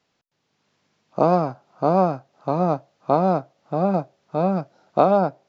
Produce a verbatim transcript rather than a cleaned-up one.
а а а а а а а